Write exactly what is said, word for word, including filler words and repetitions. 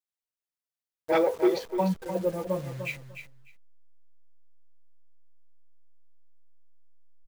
ela foi espancada novamente.